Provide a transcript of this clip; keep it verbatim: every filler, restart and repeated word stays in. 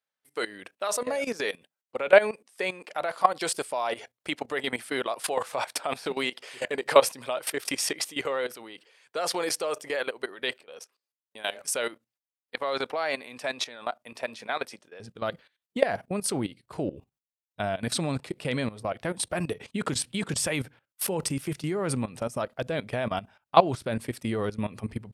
food. That's amazing. Yeah. But I don't think, and I can't justify people bringing me food like four or five times a week yeah. and it costing me like fifty, sixty euros a week. That's when it starts to get a little bit ridiculous, you know. Yeah. So if I was applying intention intentionality to this, it'd be like, yeah, once a week, cool. Uh, and if someone came in and was like, don't spend it, you could you could save forty, fifty euros a month. I was like, I don't care, man. I will spend fifty euros a month on people